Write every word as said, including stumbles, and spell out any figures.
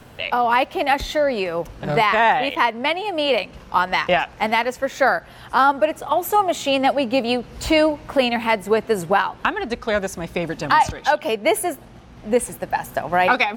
Oh, I can assure you that okay. we've had many a meeting on that, yeah. and that is for sure. Um, but it's also a machine that we give you two cleaner heads with as well. I'm going to declare this my favorite demonstration. I, okay, this is this is the best though, right? Okay.